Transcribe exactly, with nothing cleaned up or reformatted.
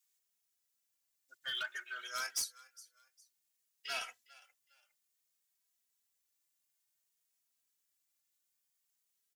en la que en realidad es. Claro, claro, claro.